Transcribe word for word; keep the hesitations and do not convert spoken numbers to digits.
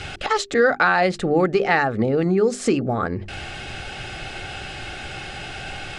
Cast your eyes toward the avenue and you'll see one.